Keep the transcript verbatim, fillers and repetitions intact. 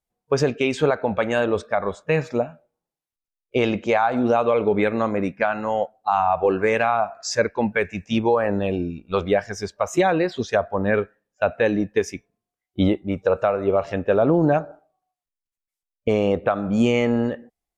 Pues el que hizo la compañía de los carros Tesla, el que ha ayudado al gobierno americano a volver a ser competitivo en el, los viajes espaciales, o sea, poner satélites y, y, y tratar de llevar gente a la luna. Eh, también